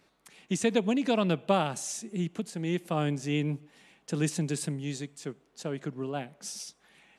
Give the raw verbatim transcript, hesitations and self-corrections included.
He said that when he got on the bus, he put some earphones in to listen to some music to, so he could relax.